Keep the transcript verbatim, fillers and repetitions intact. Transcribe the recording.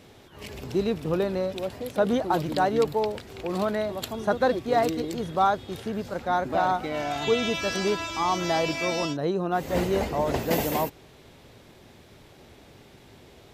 दिलीप ढोले ने सभी अधिकारियों को उन्होंने सतर्क किया है कि इस बार किसी भी प्रकार का कोई भी तकलीफ आम नागरिकों को नहीं होना चाहिए और जल जमाव